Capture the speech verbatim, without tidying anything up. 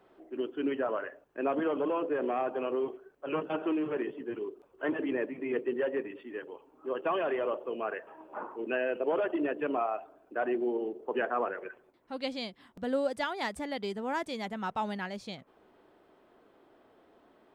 သူတို့ဆွေးနွေးကြပါတယ်။နောက်ပြီးတော့လောလောဆယ်မှာကျွန်တော်တို့အလွန်အဆွေးနွေးပွဲတွေရှိတယ်လို့တိုင်းပြည်နယ်အသီးသီးရဲ့တင်ပြချက်တွေရှိတယ်ပေါ့။ဒီအကြောင်းအရာတွေကတော့စုံပါတယ်။ဟိုနဲ့သဘောထားကြေညာချက်မှာဒါတွေကိုဖော်ပြထားပါတယ်ဗျ။ဟုတ်ကဲ့ရှင်ဘယ်လိုအကြောင်းအရာချက်လက်တွေသဘောထားကြေညာချက်မှာပါဝင်တာလဲရှင်။